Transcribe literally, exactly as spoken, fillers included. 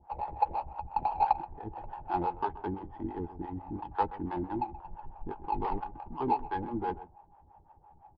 And the first thing you see is the instruction menu. It's a little, little thin, but